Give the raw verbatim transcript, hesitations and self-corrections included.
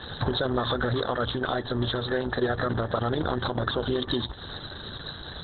Պետության նախագահի առաջին այցը միջազգային քրեական դատարանին անդամակցող երկիր։